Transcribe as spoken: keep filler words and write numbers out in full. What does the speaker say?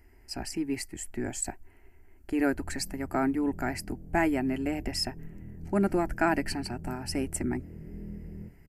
sivistystyössä, kirjoituksesta, joka on julkaistu Päijänne-lehdessä vuonna tuhatkahdeksansataaseitsemän.